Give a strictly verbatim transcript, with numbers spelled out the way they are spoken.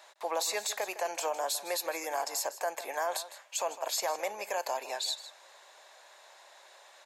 Poblacions que habiten zones més meridionals i septentrionals són parcialment migratòries.